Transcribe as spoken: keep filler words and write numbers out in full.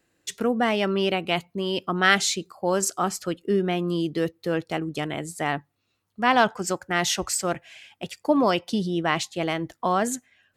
és próbálja méregetni a másikhoz azt, hogy ő mennyi időt tölt el ugyanezzel. Vállalkozóknál sokszor egy komoly kihívást jelent az,